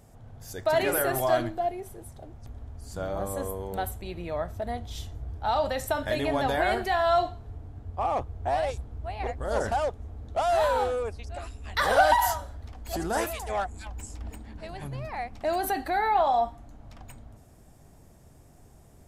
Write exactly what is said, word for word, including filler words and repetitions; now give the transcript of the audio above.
Stick buddy together, system, everyone. Buddy system. So... This must be the orphanage. Oh, there's something Anyone in the there? window. Oh, hey. Where? Where's help? Oh, she's gone. What? She left? Into our house. Who was there? It was a girl.